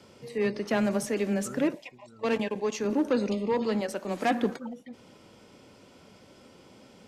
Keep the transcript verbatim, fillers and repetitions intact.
Тетяни Василівни Скрипки про створення робочої групи з розроблення законопроекту